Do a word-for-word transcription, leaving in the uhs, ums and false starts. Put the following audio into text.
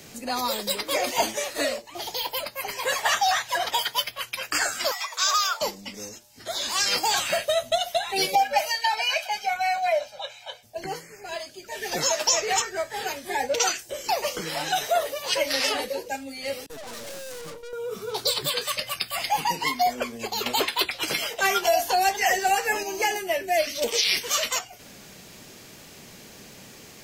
Gravando. Está muy bien. Ay, no, eso va a ser mundial en el Facebook.